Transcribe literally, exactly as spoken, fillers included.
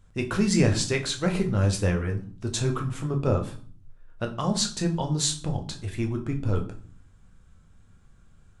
The ecclesiastics recognised therein the token from above, and asked him on the spot if he would be Pope.